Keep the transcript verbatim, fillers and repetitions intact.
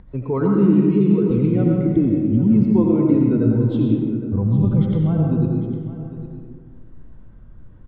என் குழந்தைய எங்கேயும் இப்போ தனியாக விட்டுட்டு யூஎஸ் போக வேண்டியிருந்ததை நினச்சி ரொம்ப கஷ்டமாக இருந்தது.